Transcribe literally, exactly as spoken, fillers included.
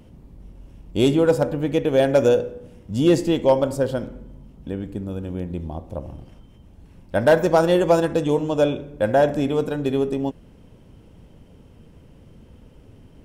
A ജിയുടെ certificate വേണ്ടത് G S T compensation ലഭിക്കുന്നതിന് വേണ്ടി മാത്രമാണ്. രണ്ടായിരത്തി പതിനേഴ് പതിനെട്ട് ജൂൺ മുതൽ രണ്ടായിരത്തി ഇരുപത്തിരണ്ട് ഇരുപത്തി മൂന്ന്